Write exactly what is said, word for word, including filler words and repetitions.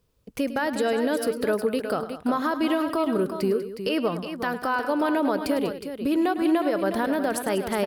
ଥିବା ଜୈନ ସୂତ୍ରଗୁଡ଼ିକ ମହାବୀରଙ୍କ ମୃତ୍ୟୁ ଏବଂ ତାଙ୍କ ଆଗମନ ମଧ୍ୟରେ ଭିନ୍ନ ଭିନ୍ନ ବ୍ୟବଧାନ ଦର୍ଶାଇଥାଏ।